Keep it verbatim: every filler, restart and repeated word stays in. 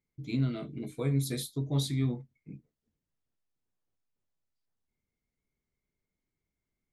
Não, não foi? Não sei se tu conseguiu.